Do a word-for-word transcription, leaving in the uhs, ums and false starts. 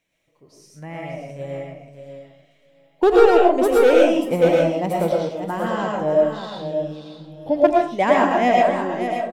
né? É, quando eu comecei é, nessa jornada de compartilhar, né?